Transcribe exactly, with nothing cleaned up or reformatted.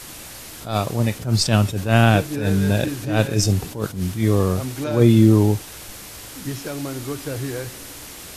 uh, when it comes down to that, then that, that is important. Your way you